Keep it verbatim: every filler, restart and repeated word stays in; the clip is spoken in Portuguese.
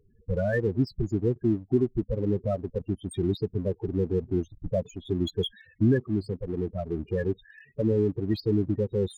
Pereira, vice-presidente do Grupo Parlamentar do Partido Socialista, também coordenador dos deputados socialistas na Comissão Parlamentar do Inquérito. É uma entrevista no direto ao